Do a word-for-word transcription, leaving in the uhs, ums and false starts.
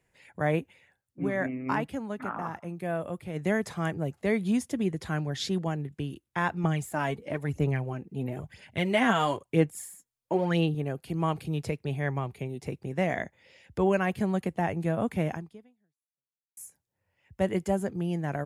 right? Where mm-hmm. I can look at that and go, okay, there are times, like there used to be the time where she wanted to be at my side, everything I want, you know, and now it's only, you know, can mom, can you take me here? Mom, can you take me there? But when I can look at that and go, okay, I'm giving her this, but it doesn't mean that our